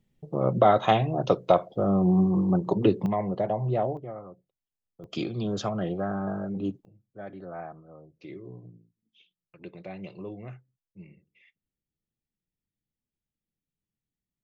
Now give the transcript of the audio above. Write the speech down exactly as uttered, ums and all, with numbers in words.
Ba tháng thực tập ờ, mình cũng được mong người ta đóng dấu cho, rồi kiểu như sau này ra đi ra đi làm rồi kiểu được người ta nhận luôn á. Ừ.